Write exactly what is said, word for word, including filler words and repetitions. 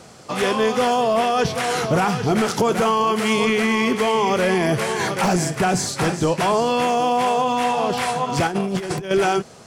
یه نگاش رحم خدا میباره از دست دعاش زنگ دلم